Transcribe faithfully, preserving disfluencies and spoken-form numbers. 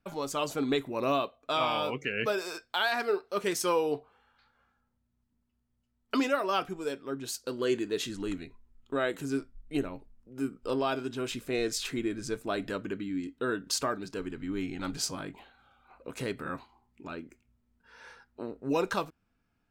one, so I was going to make one up. Uh, oh, okay. But I haven't... Okay, so... I mean, there are a lot of people that are just elated that she's leaving, right? Because, you know, the, a lot of the Joshi fans treat it as if, like, W W E... Or Stardom is W W E, and I'm just like, okay, bro. Like, one company